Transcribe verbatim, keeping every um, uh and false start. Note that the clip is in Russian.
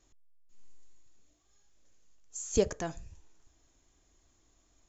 секта